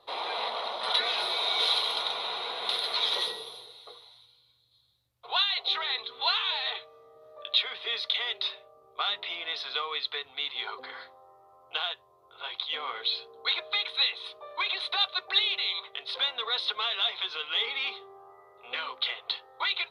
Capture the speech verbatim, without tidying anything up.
Why, Trent? Why? The truth is, Kent, my penis has always been mediocre. Not like yours. We can fix this! We can stop the bleeding! And spend the rest of my life as a lady? No, Kent. We can